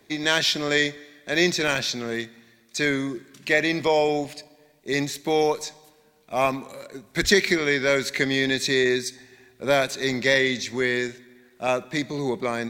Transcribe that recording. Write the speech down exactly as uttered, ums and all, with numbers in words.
nationally and internationally to get involved in sport, um, particularly those communities that engage with uh, people who are blind.